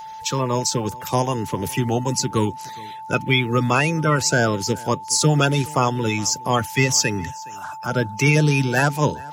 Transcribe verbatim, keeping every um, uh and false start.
Jill, and also with Colin from a few moments ago, that we remind ourselves of what so many families are facing at a daily level.